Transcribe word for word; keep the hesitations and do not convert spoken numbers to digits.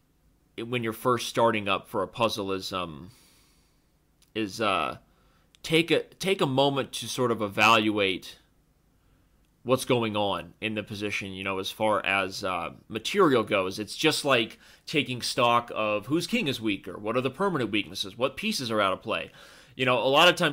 when you're first starting up for a puzzle is um is uh take a take a moment to sort of evaluate what's going on in the position, you know, as far as uh, material goes. It's just like taking stock of whose king is weaker, what are the permanent weaknesses, what pieces are out of play. You know, a lot of times